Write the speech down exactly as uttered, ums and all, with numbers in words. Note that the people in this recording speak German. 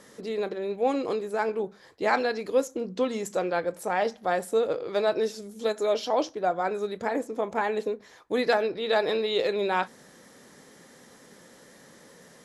die in Berlin wohnen und die sagen, du, die haben da die größten Dullis dann da gezeigt, weißt du, wenn das nicht vielleicht sogar Schauspieler waren, die so die peinlichsten vom Peinlichen, wo die dann, die dann in die, in die Nachrichten